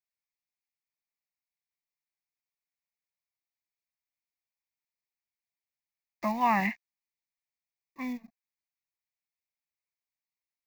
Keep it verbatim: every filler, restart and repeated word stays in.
Đúng rồi. Ừm.